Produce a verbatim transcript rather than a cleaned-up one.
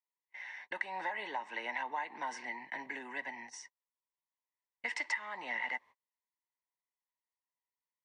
looking very lovely in her white muslin and blue ribbons. If Titania had